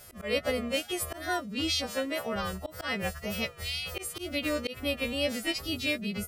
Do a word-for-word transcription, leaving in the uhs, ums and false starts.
बड़े परिंदे किस तरह वी शफल में उड़ान को कायम रखते हैं। इसकी वीडियो देखने के लिए विजिट कीजिए बीबीसी